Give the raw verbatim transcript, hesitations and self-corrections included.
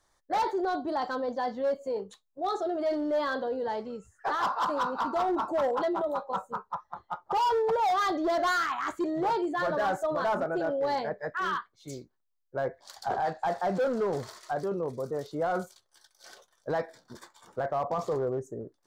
Let it not be like I'm exaggerating. Once only they lay hand on you like this, that thing, if you don't go, let me know what cause it. Don't lay hand nearby. As he laid his hand on someone, that's another thing. I, I think ah. she, like, I, I, I don't know, I don't know, but then she has, like, like our pastor will always say,